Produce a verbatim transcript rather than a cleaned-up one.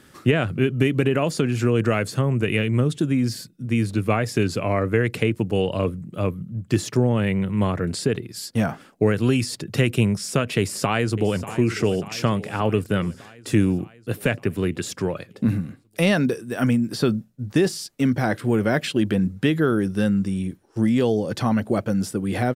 Yeah, but, but it also just really drives home that you know, most of these these devices are very capable of of destroying modern cities. Yeah, or at least taking such a sizable a and sizable, crucial sizable, chunk sizable, out of them sizable, to sizable, effectively destroy it. Mm-hmm. And I mean, so this impact would have actually been bigger than the real atomic weapons that we have